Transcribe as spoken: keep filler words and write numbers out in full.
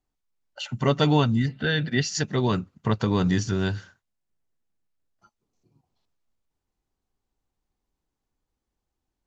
Acho que o protagonista ele deixa de ser progon- protagonista, né?